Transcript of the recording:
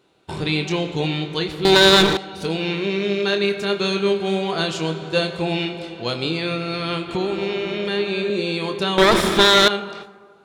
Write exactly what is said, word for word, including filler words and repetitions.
يخرجكم طفلا ثم لتبلغوا أشدكم ومنكم من يتوفى